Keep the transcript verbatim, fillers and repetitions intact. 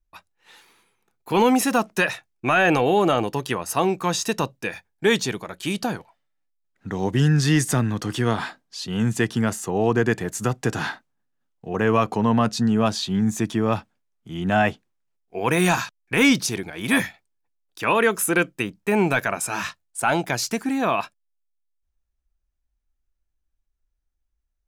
この店だって前のオーナーの時は参加してたってレイチェルから聞いたよ。ロビンじいさんの時は親戚が総出で手伝ってた。俺はこの町には親戚はいない。俺やレイチェルがいる。協力するって言ってんだからさ、参加してくれよ。